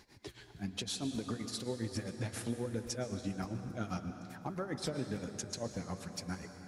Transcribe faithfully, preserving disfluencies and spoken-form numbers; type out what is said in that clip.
and just some of the great stories that, that Florida tells, you know. Um, I'm very excited to, to talk to Alfred tonight.